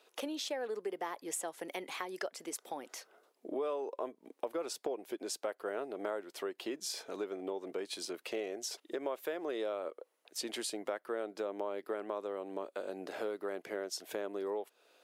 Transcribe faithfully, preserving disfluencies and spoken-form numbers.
Can you share a little bit about yourself and, and how you got to this point? Well, I'm, I've got a sport and fitness background. I'm married with three kids. I live in the northern beaches of Cairns. Yeah, my family, uh, it's an interesting background. Uh, my grandmother and, my, and her grandparents and family are all